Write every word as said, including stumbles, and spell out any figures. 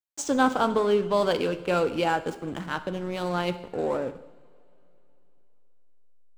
just enough unbelievable that you would go, yeah, this wouldn't happen in real life, or